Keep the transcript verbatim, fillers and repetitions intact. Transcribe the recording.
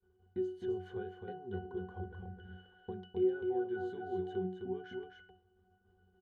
ist zur Vollendung gekommen und er wurde so zum Ursprung